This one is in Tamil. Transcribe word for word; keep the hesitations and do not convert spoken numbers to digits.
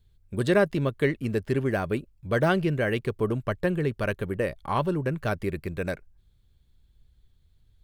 குஜராத்தி மக்கள் இந்த திருவிழாவை படாங் என்று அழைக்கப்படும் பட்டங்களைப் பறக்கவிட ஆவலுடன் காத்திருக்கின்றனர்.